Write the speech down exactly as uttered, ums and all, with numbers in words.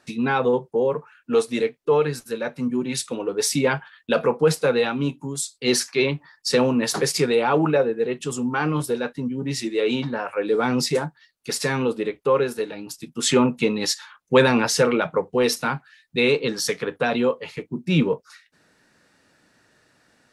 asignado por los directores de Latin Juris. Como lo decía, la propuesta de Amicus es que sea una especie de aula de derechos humanos de Latin Juris, y de ahí la relevancia que sean los directores de la institución quienes puedan hacer la propuesta del secretario ejecutivo.